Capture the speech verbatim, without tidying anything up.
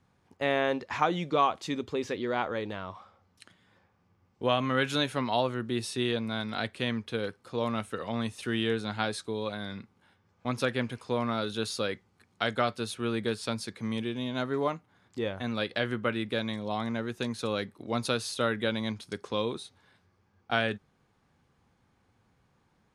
and how you got to the place that you're at right now. Well, I'm originally from Oliver, B C, and then I came to Kelowna for only three years in high school. And once I came to Kelowna, I was just like, I got this really good sense of community in everyone. Yeah. And like everybody getting along and everything. So like once I started getting into the clothes, I